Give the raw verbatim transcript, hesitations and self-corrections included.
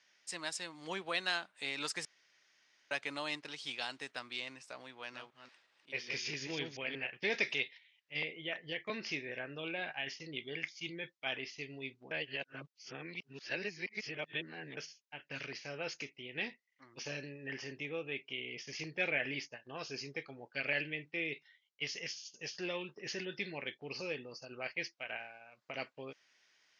Se me hace muy buena. Eh, los que para que no entre el gigante también está muy buena. Es que sí es muy buena. Fíjate que eh, ya, ya considerándola a ese nivel, sí me parece muy buena. Ya ¿sabes de qué será pena las aterrizadas que tiene? O sea, en el sentido de que se siente realista, ¿no? Se siente como que realmente es, es, es, lo, es el último recurso de los salvajes para, para poder